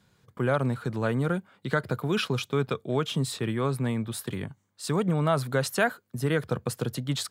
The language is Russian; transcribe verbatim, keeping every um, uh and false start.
популярные хедлайнеры, и как так вышло, что это очень серьезная индустрия. Сегодня у нас в гостях директор по стратегической